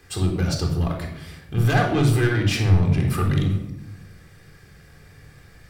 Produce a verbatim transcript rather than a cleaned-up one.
Absolute best of luck. That was very challenging for me.